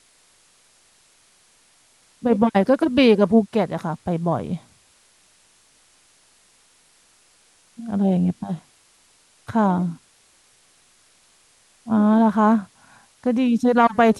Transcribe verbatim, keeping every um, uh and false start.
บ่อยๆก็กระบี่กับภูเก็ตอะค่ะไปบ่อยอะไรอย่างเงี้ยไปค่ะอ๋อเหรอคะก็ดีใช่เราไปเที่ยว